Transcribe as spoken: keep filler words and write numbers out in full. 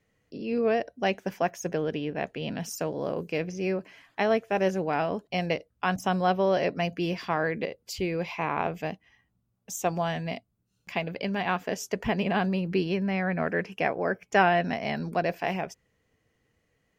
You like the flexibility that being a solo gives you. I like that as well. And it, on some level, it might be hard to have someone kind of in my office depending on me being there in order to get work done. And what if I have